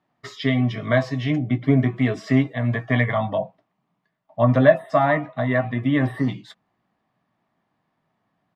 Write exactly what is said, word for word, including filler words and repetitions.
exchange messaging between the P L C and the Telegram bot. On the left side, I have the V L C.